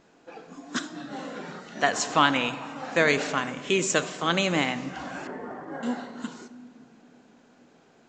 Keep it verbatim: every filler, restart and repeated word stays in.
That's funny. Very funny. He's a funny man.